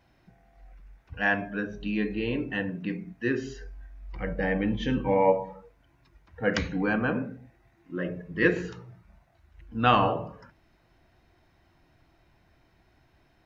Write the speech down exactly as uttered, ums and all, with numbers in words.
and press D again and give this a dimension of thirty-two millimeters like this. Now